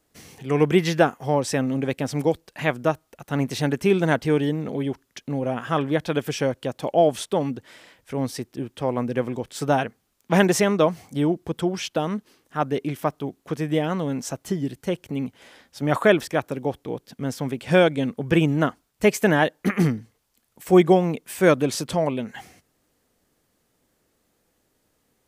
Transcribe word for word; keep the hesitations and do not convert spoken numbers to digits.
Lollobrigida har sen under veckan som gått hävdat att han inte kände till den här teorin och gjort några halvhjärtade försök att ta avstånd från sitt uttalande. Det har väl gått sådär. Vad hände sen då? Jo, på torsdagen hade Il Fatto Quotidiano en satirteckning som jag själv skrattade gott åt, men som fick högen att brinna. Texten är få igång födelsetalen.